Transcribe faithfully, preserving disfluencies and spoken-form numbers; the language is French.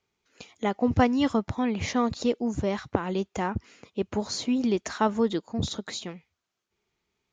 La compagnie reprend les chantiers ouverts par l'État et poursuit les travaux de construction.